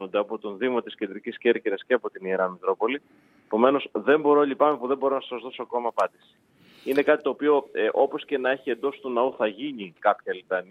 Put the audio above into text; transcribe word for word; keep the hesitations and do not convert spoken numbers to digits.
από τον Δήμο της Κεντρικής Κέρκυρας και από την Ιερά Μητρόπολη. Επομένως, δεν μπορώ, λυπάμαι που δεν μπορώ να σας δώσω ακόμα απάντηση. Είναι κάτι το οποίο, ε, όπως και να έχει εντός του ναού, θα γίνει κάποια λιτανία.